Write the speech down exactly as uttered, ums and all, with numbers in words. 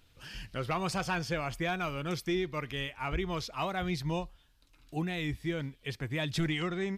Nos vamos a San Sebastián, a Donosti, porque abrimos ahora mismo una edición especial Txuri Urdin